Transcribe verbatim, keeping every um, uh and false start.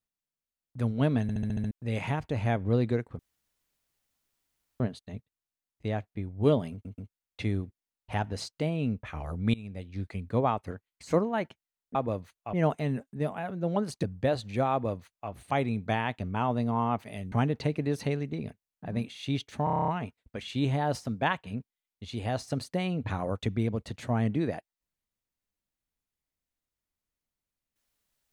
the women, they have to have really good equipment, instinct. They have to be willing to have the staying power, meaning that you can go out there, sort of like job of, of you know, and the the one that's the best job of of fighting back and mouthing off and trying to take it is Hailie Deegan. I think she's trying, but she has some backing and she has some staying power to be able to try and do that.